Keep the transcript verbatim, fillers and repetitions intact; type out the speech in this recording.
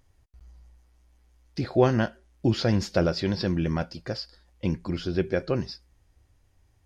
Tijuana usa instalaciones emblemáticas en cruces de peatones.